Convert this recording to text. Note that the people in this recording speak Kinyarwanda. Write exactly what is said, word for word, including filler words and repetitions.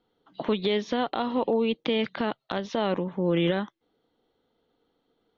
kugeza aho uwiteka azaruhurira